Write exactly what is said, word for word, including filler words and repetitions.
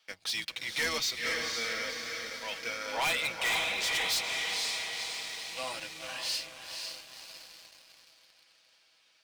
Because you, you gave us a bit of the, bro, the writing game was just, Lord have mercy.